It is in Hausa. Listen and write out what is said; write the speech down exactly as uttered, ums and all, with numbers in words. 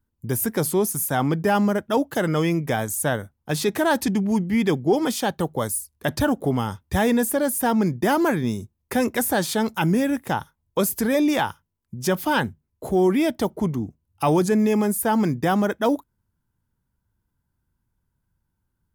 da suka so su sami damar ɗaukar nauyin gasar. A shekara ta dubu biyu da goma sha takwas, Qatar kuma ta yi nasarar samun damar ne kan ƙasashen Amerika, Australia, Japan, Koriya ta Kudu a wajen neman samun damar ɗaukar